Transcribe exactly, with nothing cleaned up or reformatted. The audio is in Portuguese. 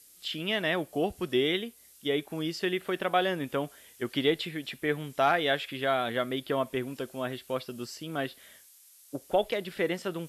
tinha, né, o corpo dele, e aí com isso ele foi trabalhando. Então eu queria te, te perguntar, e acho que já, já meio que é uma pergunta com uma resposta do sim, mas o, qual que é a diferença de um